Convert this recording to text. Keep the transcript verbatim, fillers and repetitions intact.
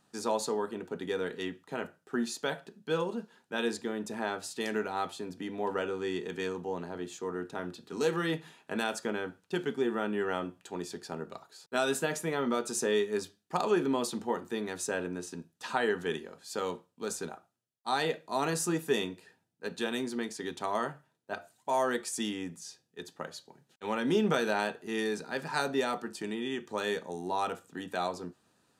is also working to put together a kind of pre-spec'd build that is going to have standard options be more readily available and have a shorter time to delivery, and that's going to typically run you around twenty-six hundred bucks. Now this next thing I'm about to say is probably the most important thing I've said in this entire video, so listen up. I honestly think that Jennings makes a guitar that far exceeds its price point. And what I mean by that is I've had the opportunity to play a lot of three thousand